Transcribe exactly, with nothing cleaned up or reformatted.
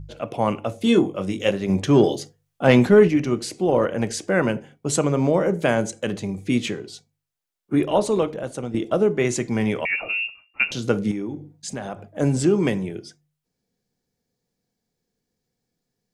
upon a few of the editing tools. I encourage you to explore and experiment with some of the more advanced editing features. We also looked at some of the other basic menu options, such as the View, Snap, and Zoom menus.